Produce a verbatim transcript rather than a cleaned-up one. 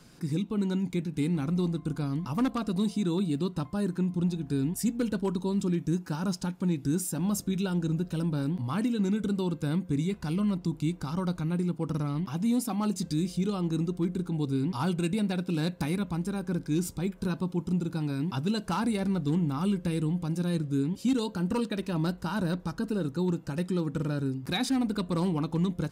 Help பண்ணுங்கன்னு கேட்டுட்டே நடந்து வந்துட்டு இருக்கான். அவனை பார்த்ததும் ஹீரோ ஏதோ தப்பா இருக்குன்னு புரிஞ்சுக்கிட்டு சீட் பெல்ட்டை போட்டுக்கோன்னு சொல்லிட்டு காரை ஸ்டார்ட் பண்ணிட்டு செம்ம ஸ்பீட்ல அங்க இருந்து கிளம்ப மாடியில நின்னுட்டு இருந்த ஒருத்தன் பெரிய கல்லொன்ன தூக்கி காரோட கண்ணாடியில போட்டுறான். அதையும் சமாளிச்சுட்டு ஹீரோ அங்க இருந்து போயிட்டு இருக்கும்போது ஆல்ரெடி அந்த இடத்துல டயரை பஞ்சர் ஆக்கறதுக்கு ஸ்பைக் ட்ராப்ப போட்டு இருந்திருக்காங்க. அதுல கார் ஏறினதும் நாலு டயரும் பஞ்சர் ஆயிருது. ஹீரோ கண்ட்ரோல் கிடைக்காம காரை பக்கத்துல இருக்க ஒரு கடைக்குள்ள விட்டுறாரு. கிராஷ் ஆனதுக்கு அப்புறம் உனக்கு ஒன்னும்